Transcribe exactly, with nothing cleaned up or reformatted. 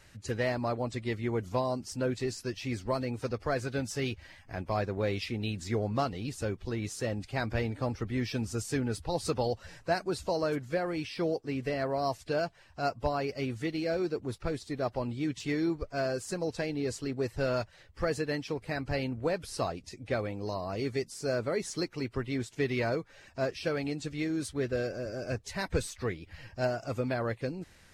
To them, I want to give you advance notice that she's running for the presidency. And by the way, she needs your money, so please send campaign contributions as soon as possible. That was followed very shortly thereafter uh, by a video that was posted up on YouTube uh, simultaneously with her presidential campaign website going live. It's a very slickly produced video uh, showing interviews with a, a, a tapestry uh, of Americans.